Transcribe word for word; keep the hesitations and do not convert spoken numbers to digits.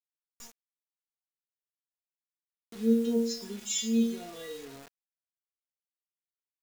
ютуб включи, ё-моё.